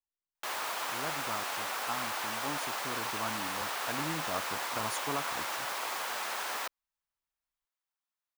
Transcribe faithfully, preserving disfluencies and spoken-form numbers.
L'Adige ha anche un buon settore giovanile alimentato dalla scuola calcio.